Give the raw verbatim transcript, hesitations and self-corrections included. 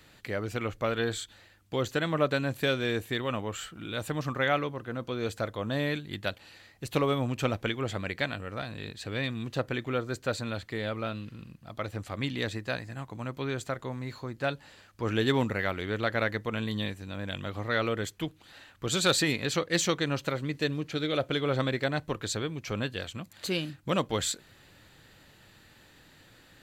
que a veces los padres pues tenemos la tendencia de decir, bueno, pues le hacemos un regalo porque no he podido estar con él y tal. Esto lo vemos mucho en las películas americanas, ¿verdad? Eh, se ven muchas películas de estas en las que hablan, aparecen familias y tal, y dicen, no, como no he podido estar con mi hijo y tal, pues le llevo un regalo, y ves la cara que pone el niño diciendo, mira, el mejor regalo eres tú. Pues es así, eso, eso que nos transmiten mucho, digo, las películas americanas porque se ve mucho en ellas, ¿no? Sí. Bueno, pues